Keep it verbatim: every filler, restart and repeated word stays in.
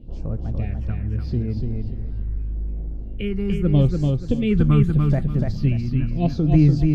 Select my dad found this scene. It is the most, to me, the most effective scene. Also, these